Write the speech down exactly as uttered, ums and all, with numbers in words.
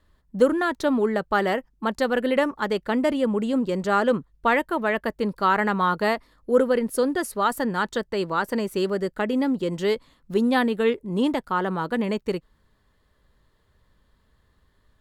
துர்நாற்றம் உள்ள பலர் மற்றவர்களிடம் அதைக் கண்டறிய முடியும் என்றாலும், பழக்கவழக்கத்தின் காரணமாக ஒருவரின் சொந்த சுவாச நாற்றத்தை வாசனை செய்வது கடினம் என்று விஞ்ஞானிகள் நீண்ட காலமாக நினைத்திருக்